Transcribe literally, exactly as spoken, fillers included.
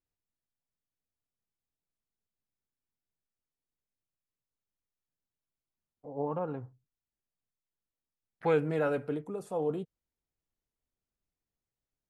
Órale. Pues mira, de películas favoritas.